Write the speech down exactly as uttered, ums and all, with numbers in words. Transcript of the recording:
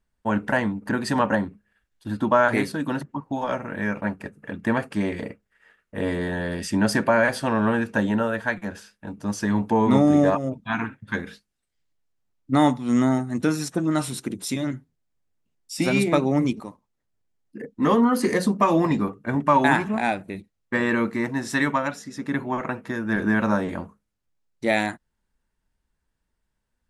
o el Prime, creo que se llama Prime. Entonces tú pagas Sí. eso y con eso puedes jugar eh, Ranked. El tema es que eh, si no se paga eso, normalmente está lleno de hackers. Entonces es un poco complicado No, jugar con hackers. no, pues no. Entonces es como una suscripción. O sea, no es Sí, pago es- único. no, no, sí, es un pago único. Es un pago Ah, único, ah, ok. pero que es necesario pagar si se quiere jugar Ranked de, de verdad, digamos. Ya.